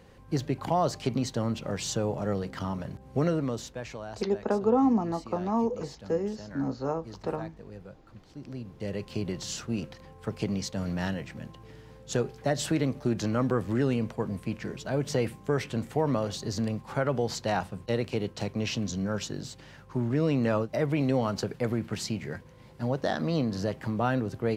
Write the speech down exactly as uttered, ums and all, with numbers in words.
is because kidney stones are so utterly common. One of the most special aspects Телепрограмма на канал СТС на завтра. Is the fact that we have a completely dedicated suite for kidney stone management. So that suite includes a number of really important features. I would say first and foremost is an incredible staff of dedicated technicians and nurses who really know every nuance of every procedure. And what that means is that combined with great